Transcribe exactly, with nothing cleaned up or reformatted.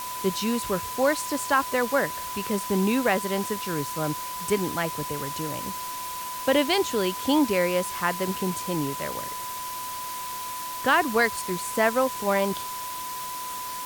The Jews were forced to stop their work because the new residents of Jerusalem didn't like what they were doing. But eventually, King Darius had them continue their work. God works through several foreign